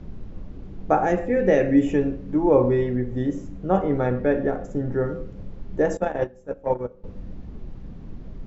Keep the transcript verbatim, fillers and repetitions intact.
but I feel that we should do away with this not in my backyard syndrome that's why I stepped forward